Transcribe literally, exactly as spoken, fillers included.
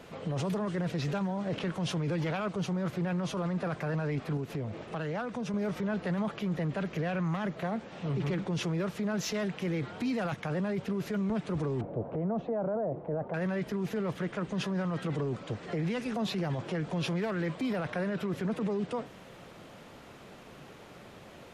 Nosotros lo que necesitamos es que el consumidor, llegar al consumidor final, no solamente a las cadenas de distribución. Para llegar al consumidor final tenemos que intentar crear marcas uh-huh. y que el consumidor final sea el que le pida a las cadenas de distribución nuestro producto. Que no sea al revés, que las cadenas de distribución le ofrezca al consumidor nuestro producto. El día que consigamos que el consumidor le pida a las cadenas de distribución nuestro producto,